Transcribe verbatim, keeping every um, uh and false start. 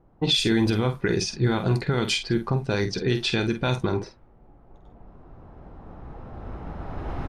issue in the workplace, you are encouraged to contact the H R department.